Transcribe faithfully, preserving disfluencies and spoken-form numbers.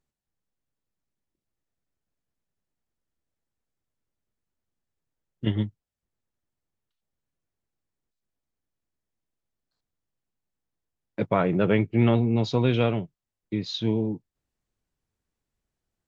Uhum. Epá, ainda bem que não, não se aleijaram. Isso,